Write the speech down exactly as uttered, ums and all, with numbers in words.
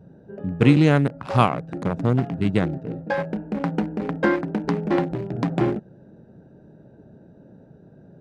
Brilliant Heart, Corazón Brillante.